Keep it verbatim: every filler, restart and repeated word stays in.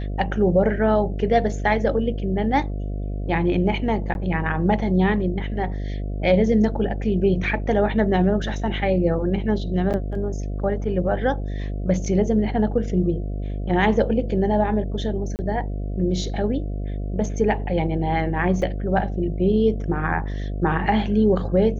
اكله بره وكده. بس عايزه اقول لك ان انا يعني ان احنا ك... يعني عامه يعني ان احنا آه، لازم ناكل اكل البيت حتى لو احنا بنعمله مش احسن حاجه، وان احنا مش بنعمله نفس الكواليتي اللي بره، بس لازم ان احنا ناكل في البيت. يعني عايزه اقول لك ان انا بعمل كشري مصر ده مش قوي، بس لا يعني انا انا عايزه اكله بقى في البيت مع مع اهلي واخواتي.